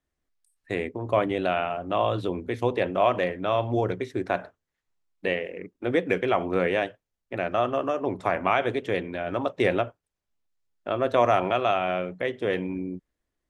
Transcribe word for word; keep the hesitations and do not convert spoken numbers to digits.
thì cũng coi như là nó dùng cái số tiền đó để nó mua được cái sự thật, để nó biết được cái lòng người ấy anh. Cái là nó nó nó cũng thoải mái về cái chuyện à, nó mất tiền lắm. Nó, nó cho rằng đó là cái chuyện